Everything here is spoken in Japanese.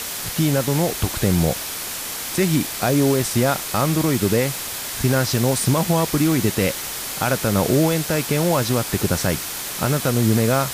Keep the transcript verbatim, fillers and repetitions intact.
ティーなどの特典も。ぜひ iOS や Android でフィナンシェのスマホアプリを入れて新たな応援体験を味わってください。あなたの夢が